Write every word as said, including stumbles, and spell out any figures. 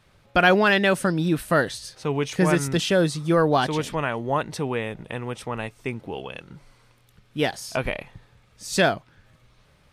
But I want to know from you first. So which one? Because it's the shows you're watching. So which one I want to win and which one I think will win. Yes. Okay. So,